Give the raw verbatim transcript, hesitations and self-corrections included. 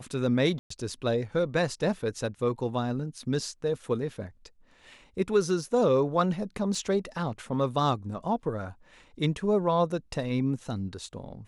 After the major display, her best efforts at vocal violence missed their full effect. It was as though one had come straight out from a Wagner opera into a rather tame thunderstorm.